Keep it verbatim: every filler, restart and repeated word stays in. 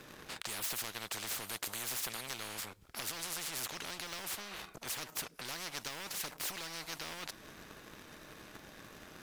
Die erste Frage natürlich vorweg, wie ist es denn angelaufen? Aus unserer Sicht ist es gut angelaufen. Es hat lange gedauert, es hat zu lange gedauert.